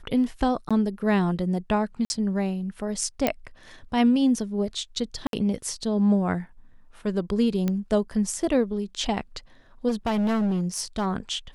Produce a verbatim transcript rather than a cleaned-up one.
and felt on the ground in the darkness and rain for a stick by means of which to tighten it still more, for the bleeding, though considerably checked, was by no means staunched.